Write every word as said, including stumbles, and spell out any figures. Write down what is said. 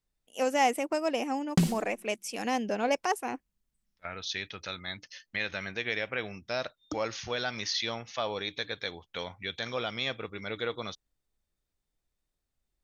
Y, o sea, ese juego le deja a uno como reflexionando, ¿no le pasa? Claro, sí, totalmente. Mira, también te quería preguntar, ¿cuál fue la misión favorita que te gustó? Yo tengo la mía, pero primero quiero conocer.